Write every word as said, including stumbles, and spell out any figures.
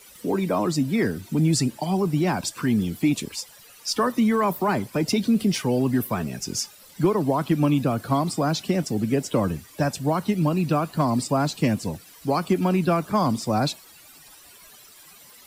forty dollars a year when using all of the app's premium features. Start the year off right by taking control of your finances. Go to rocketmoney.com slash cancel to get started. That's rocketmoney.com slash cancel. rocketmoney.com slash